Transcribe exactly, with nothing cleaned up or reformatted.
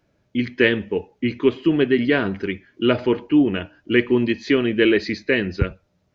Il tempo, il costume degli altri, la fortuna, le condizioni dell'esistenza.